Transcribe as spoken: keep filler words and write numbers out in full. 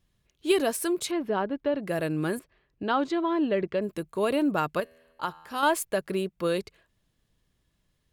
یہِ رسم چھےٚ زِیٛادٕ تر گَرن منٛز نوجوان لڑکن تہٕ کورِٮ۪ن باپتھ اکھ خاص تقریٖب پٲٹھۍ۔